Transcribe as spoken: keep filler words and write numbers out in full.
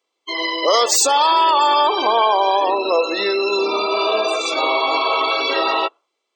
a song of you.